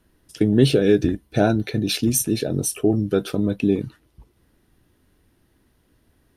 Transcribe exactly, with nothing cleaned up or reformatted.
Bringt Michael die Perlenkette schließlich an das Totenbett von Madeleine.